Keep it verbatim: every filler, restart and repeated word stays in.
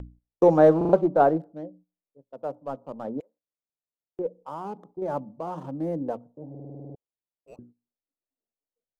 تو محبوبہ کی تعریف میں ایک خاص بات فرمائیے کہ آپ کے ابا ہمیں لگتے ہیں